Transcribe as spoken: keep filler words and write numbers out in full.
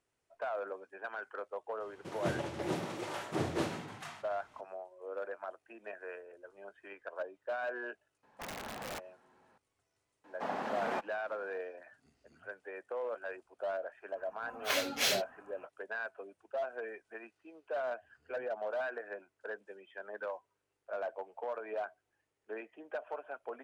lo que se llama el protocolo virtual, como Dolores Martínez de la Unión Cívica Radical, eh, la diputada Aguilar de El Frente de Todos, la diputada Graciela Camaño, la diputada Silvia Los Penato, diputadas de, de distintas, Flavia Morales del Frente Misionero para la Concordia, de distintas fuerzas políticas